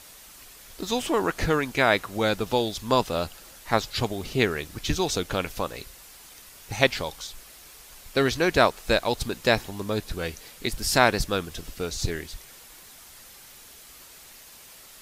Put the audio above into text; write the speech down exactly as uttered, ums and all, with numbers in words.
There's also a recurring gag where the vole's mother has trouble hearing, which is also kind of funny. The hedgehogs. There is no doubt that their ultimate death on the motorway is the saddest moment of the first series.